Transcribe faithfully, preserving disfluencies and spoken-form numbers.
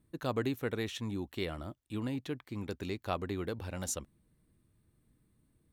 Kabaddi federation യുകെയാണ് United കിംഗ്ഡത്തിലെ കബഡിയുടെ ഭരണസമിതി.